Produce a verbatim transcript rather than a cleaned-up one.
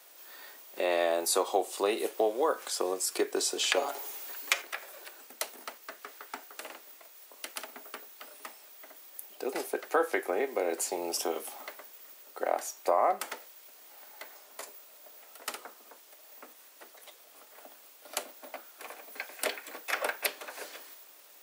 And so hopefully it will work. So let's give this a shot. It doesn't fit perfectly, but it seems to have grasped on.